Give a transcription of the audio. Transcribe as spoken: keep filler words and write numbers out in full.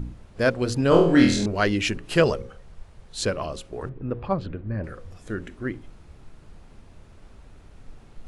That was no reason why you should kill him, said Osborn in the positive manner of the third degree.